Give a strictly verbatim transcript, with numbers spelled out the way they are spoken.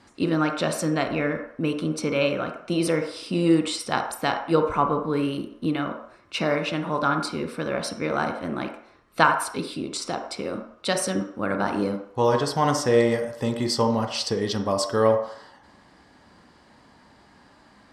even like Justin, that you're making today, like these are huge steps that you'll probably, you know, cherish and hold on to for the rest of your life. And like, that's a huge step too. Justin, what about you? Well, I just want to say thank you so much to Asian Boss Girl.